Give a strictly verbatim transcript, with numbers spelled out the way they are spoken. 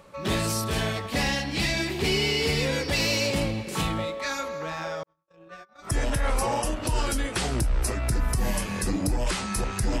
Mister, can you hear me? Here we go round. Take that whole money. Take that